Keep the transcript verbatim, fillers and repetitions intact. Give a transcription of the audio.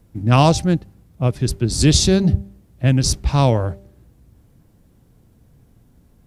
acknowledgement of his position and his power